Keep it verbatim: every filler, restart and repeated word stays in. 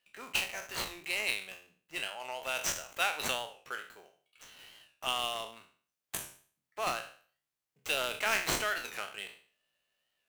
Go check out this new game, and, you know, and all that stuff. That was all pretty cool. Um, but the guy who started the company